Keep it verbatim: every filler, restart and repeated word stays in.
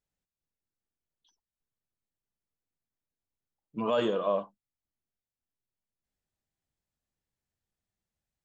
مغير اه.